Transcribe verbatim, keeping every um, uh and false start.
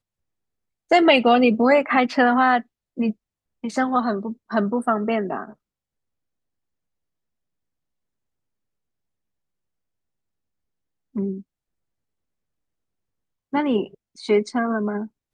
在美国，你不会开车的话，你你生活很不很不方便的啊。嗯，那你学车了吗？